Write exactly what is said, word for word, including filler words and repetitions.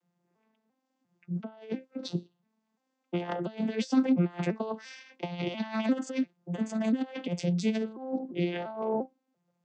Yeah, but there's something magical, and I mean, that's like, that's something that I get to do, you know?